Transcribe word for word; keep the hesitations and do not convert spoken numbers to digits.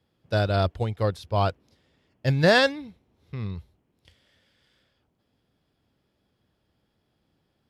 that uh, point guard spot. And then, hmm.